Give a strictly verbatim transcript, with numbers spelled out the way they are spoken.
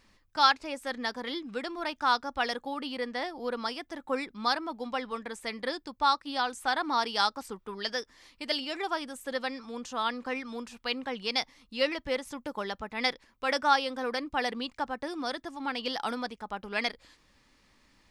கார்த்தேசர் நகரில் விடுமுறைக்காக பலர் கூடியிருந்த ஒரு மையத்திற்குள் மர்ம கும்பல் ஒன்று சென்று துப்பாக்கியால் சரமாரியாக சுட்டுள்ளது. இதில் ஏழு வயது சிறுவன், மூன்று ஆண்கள், மூன்று பெண்கள் என ஏழு பேர் சுட்டுக் கொல்லப்பட்டனர். படுகாயங்களுடன் பலர் மீட்கப்பட்டு மருத்துவமனையில் அனுமதிக்கப்பட்டுள்ளனர்.